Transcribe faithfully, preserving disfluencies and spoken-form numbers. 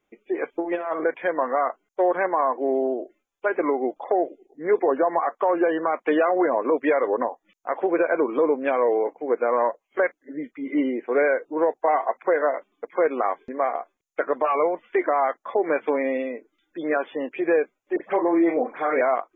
စစ်အစိုးရလက်ထက်မှာကတော်ထဲမှာဟိုတိုက်တလို့ကိုခုတ်မြို့ပေါ်ရောက်မှအကောက်ရိုက်မှတရားဝင်အောင်လုပ်ပြရတယ်ပေါ့နော်အခုကတည်းကအဲ့လိုလုပ်လို့မရတော့အခုကကျတော့ Flat ဗီ ပီ အေ ဆိုတဲ့ဥရောပအဖွဲ့ကအဖွဲ့လာဒီမှာတကဘာလုံးစစ်ကခုတ်မယ်ဆိုရင်ပညာရှင်ဖြစ်တဲ့တစ်ထုတ်လို့ရဝန်ထားရ